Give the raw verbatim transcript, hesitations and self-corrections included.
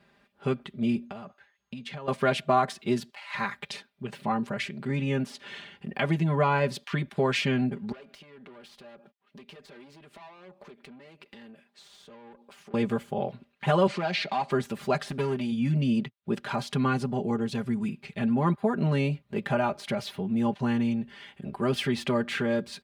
hooked me up. Each HelloFresh box is packed with farm fresh ingredients, and everything arrives pre-portioned right to your doorstep. The kits are easy to follow, quick to make, and so flavorful. HelloFresh offers the flexibility you need with customizable orders every week. And more importantly, they cut out stressful meal planning and grocery store trips,